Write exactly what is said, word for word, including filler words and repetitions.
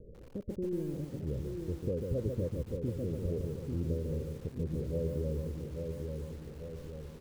Yeah, the public health is important. We know that.